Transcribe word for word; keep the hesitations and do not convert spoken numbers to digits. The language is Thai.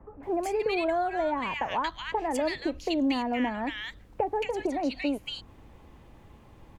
ฉันยังไม่ได้ดูเลิกเลยอ่ะแต่ว่าฉันเริ่มคิดธีมงานแล้วนะแกช่วยฉันคิดหน่อยสิ